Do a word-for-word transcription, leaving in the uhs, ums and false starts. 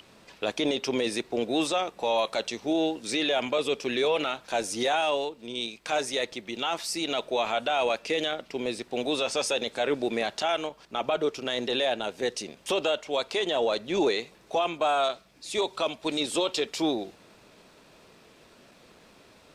lakini tumezipunguza kwa wakati huu zile ambazo tuliona kazi yao ni kazi ya kibinafsi na kuwahadaa wa Kenya. Tumezipunguza sasa ni karibu mia tano, na bado tunaendelea na vetting so that wa Kenya wajue kwamba sio kampuni zote tu